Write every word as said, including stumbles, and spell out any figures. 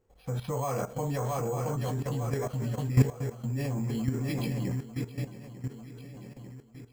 Ce sera la première fois d'activité née en milieu étudiant.